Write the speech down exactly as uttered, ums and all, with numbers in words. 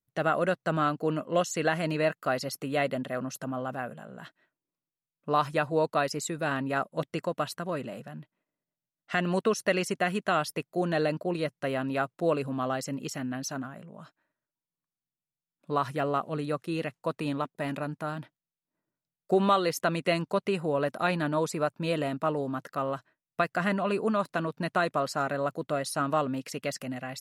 jäättävä odottamaan, kun lossi läheni verkkaisesti jäiden reunustamalla väylällä. Lahja huokaisi syvään ja otti kopasta voileivän. Hän mutusteli sitä hitaasti kuunnellen kuljettajan ja puolihumalaisen isännän sanailua. Lahjalla oli jo kiire kotiin Lappeenrantaan. Kummallista, miten kotihuolet aina nousivat mieleen paluumatkalla, vaikka hän oli unohtanut ne Taipalsaarella kutoessaan valmiiksi keskeneräistä